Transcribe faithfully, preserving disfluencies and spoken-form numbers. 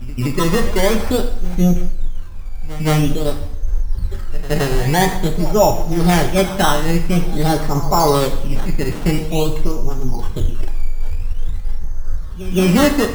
because of course, since when the uh, magnet is off, you have extra resistance, you have some power, you can also one more.